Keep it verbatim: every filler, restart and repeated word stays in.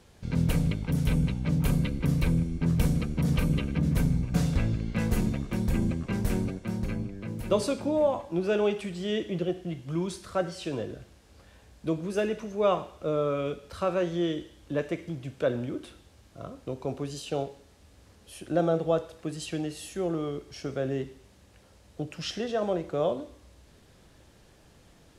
Dans ce cours, nous allons étudier une rythmique blues traditionnelle. Donc vous allez pouvoir euh, travailler la technique du palm mute, hein, donc en position, la main droite positionnée sur le chevalet, on touche légèrement les cordes.